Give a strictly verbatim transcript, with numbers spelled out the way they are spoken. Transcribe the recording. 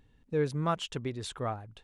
There is much to be described.